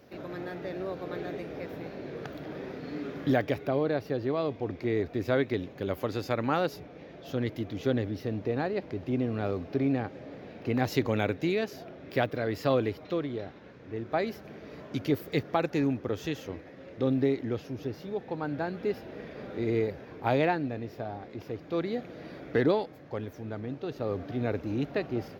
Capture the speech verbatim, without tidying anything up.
El comandante, el nuevo comandante en jefe. La que hasta ahora se ha llevado, porque usted sabe que, que las Fuerzas Armadas son instituciones bicentenarias que tienen una doctrina que nace con Artigas, que ha atravesado la historia del país y que es parte de un proceso donde los sucesivos comandantes eh, agrandan esa, esa historia, pero con el fundamento de esa doctrina artiguista que es